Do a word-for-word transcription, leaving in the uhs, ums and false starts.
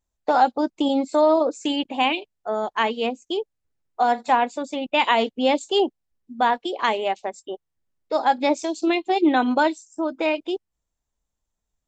तो अब तीन सौ सीट है आईएएस की, और चार सौ सीट है आईपीएस की, बाकी आईएफएस की। तो अब जैसे उसमें फिर नंबर्स होते हैं कि